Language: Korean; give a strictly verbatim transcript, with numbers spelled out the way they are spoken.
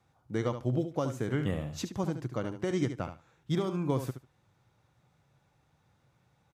내가 보복관세를 예. 십 퍼센트가량 때리겠다. 이런 것을